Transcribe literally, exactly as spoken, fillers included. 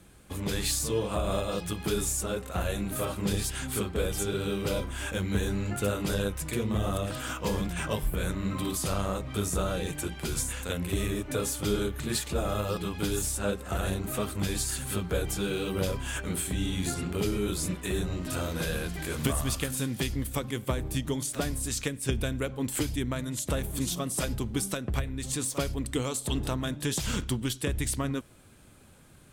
Nicht so hart, du bist halt einfach nicht für Battle Rap im Internet gemacht. Und auch wenn du hart beseitigt bist, dann geht das wirklich klar. Du bist halt einfach nicht für Battle Rap im fiesen, bösen Internet gemacht. Willst mich canceln wegen Vergewaltigungslines? Ich cancel dein Rap und führt dir meinen steifen Schwanz ein. Du bist ein peinliches Weib und gehörst unter meinen Tisch. Du bestätigst meine